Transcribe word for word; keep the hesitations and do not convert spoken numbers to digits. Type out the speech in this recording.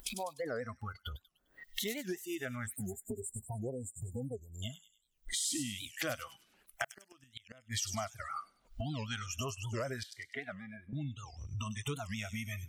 del aeropuerto. ¿Quiere decir a nuestros espectadores de dónde venía? Sí, claro. Acabo de llegar de Sumatra, uno de los dos lugares que quedan en el mundo donde todavía viven